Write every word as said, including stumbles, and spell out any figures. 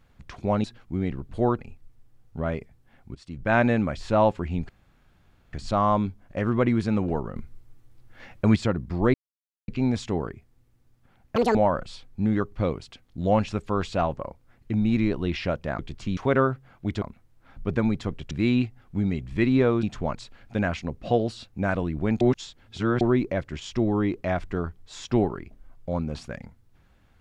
twenties, we made reporting, right? With Steve Bannon, myself, Raheem Kassam, everybody was in the war room. And we started breaking the story. Morris, New York Post, launched the first salvo, immediately shut down. To T Twitter, we took but then we took to T V, we made videos each once. The National Pulse, Natalie Winters, story after story after story on this thing.